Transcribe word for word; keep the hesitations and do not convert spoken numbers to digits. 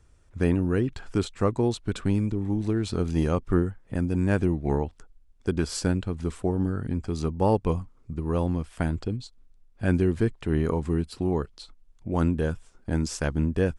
They narrate the struggles between the rulers of the upper and the netherworld, the descent of the former into Xibalba, the realm of phantoms, and their victory over its lords, one death and seven deaths.